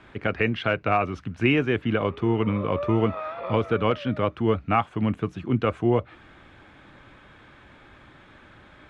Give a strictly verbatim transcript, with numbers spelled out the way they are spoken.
Eckhard Henscheid da. Also es gibt sehr, sehr viele Autorinnen und Autoren aus der deutschen Literatur nach fünfundvierzig und davor.